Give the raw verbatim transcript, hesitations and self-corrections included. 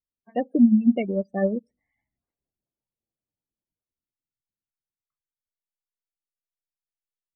tu mundo interior, ¿sabes?